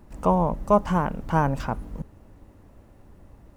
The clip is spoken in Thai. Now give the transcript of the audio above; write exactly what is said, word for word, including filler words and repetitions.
ก็ก็ทานทานครับ